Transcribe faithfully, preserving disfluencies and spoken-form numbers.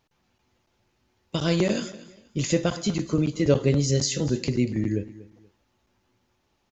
Par ailleurs, il fait partie du comité d'organisation de Quai des Bulles.